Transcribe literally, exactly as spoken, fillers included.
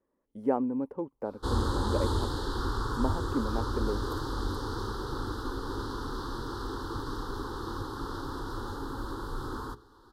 ꯌꯥꯝꯅ ꯃꯊꯧ ꯇꯥꯔꯛꯄ ꯃꯇꯝꯗ ꯑꯩꯍꯥꯛ ꯃꯍꯥꯛꯀꯤ ꯃꯅꯥꯛꯇ ꯂꯩ꯫